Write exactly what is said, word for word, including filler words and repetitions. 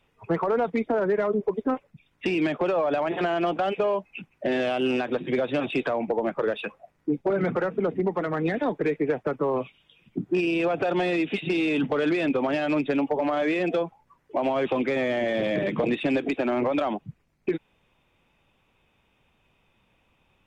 ¿Mejoró la pista de ayer ahora un poquito? Sí, mejoró. A la mañana no tanto. Eh, en la clasificación sí estaba un poco mejor que ayer. ¿Y puede mejorarse los tiempos para mañana o crees que ya está todo? Y va a estar medio difícil por el viento. Mañana anuncian un poco más de viento. Vamos a ver con qué condición de pista nos encontramos.